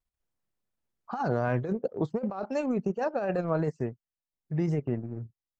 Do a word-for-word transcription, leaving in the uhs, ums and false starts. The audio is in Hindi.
हाँ गार्डन उसमें बात नहीं हुई थी क्या गार्डन वाले से डीजे के लिए?